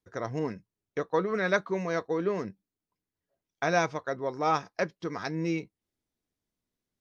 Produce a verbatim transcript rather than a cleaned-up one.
تكرهون يقولون لكم ويقولون ألا فقد والله أبتم عني